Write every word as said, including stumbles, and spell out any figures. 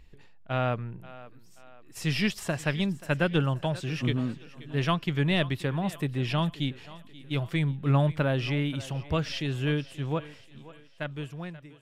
Euh, c'est juste, ça, ça, vient, ça date de longtemps. C'est juste que mm-hmm. les gens qui venaient habituellement, c'était des gens qui, qui ont fait un long trajet, ils sont pas chez eux, tu vois. Tu as besoin de...